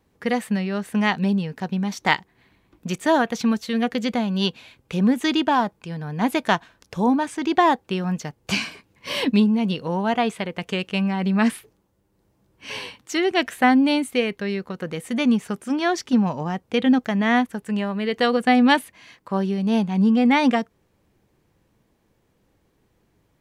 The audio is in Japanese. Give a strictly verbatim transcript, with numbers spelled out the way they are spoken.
クラスの様子が目に浮かびました。実は私も中学時代にテムズリバーっていうのはなぜかトーマスリバーって読んじゃってみんなに大笑いされた経験があります。中学さんねん生ということですでに卒業式も終わってるのかな。卒業おめでとうございます。こういうね何気ない学